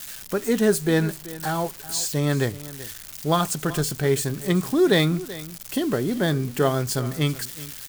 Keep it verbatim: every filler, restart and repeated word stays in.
but it has been outstanding. Lots of participation, including Kimbra. You've been drawing some ink